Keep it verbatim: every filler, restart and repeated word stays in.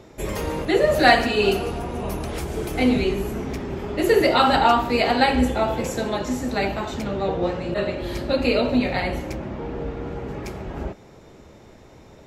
This is like a, anyways, this is the other outfit. I like this outfit so much. This is like Fashion Nova worthy. Okay, open your eyes.